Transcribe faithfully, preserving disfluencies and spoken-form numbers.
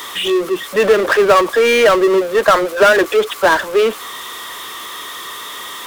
j'ai décidé de me présenter en deux mille dix-huit en me disant le pire qui peut arriver,